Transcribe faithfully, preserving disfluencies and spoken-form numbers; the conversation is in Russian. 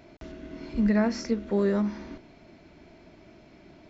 игра вслепую